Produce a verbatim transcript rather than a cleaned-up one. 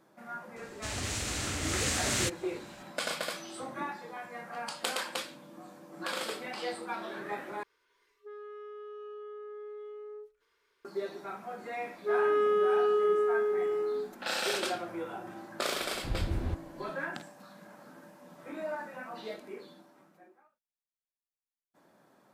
Suka dengan yang keras-keras. Maksudnya dia suka bekerja keras. Dia tukang ojek dan juga jadi stuntman. Dia juga pembilang. Botas, pilihlah dengan objektif.